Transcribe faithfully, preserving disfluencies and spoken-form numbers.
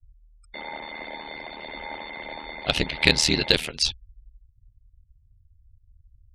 I think you can see the difference.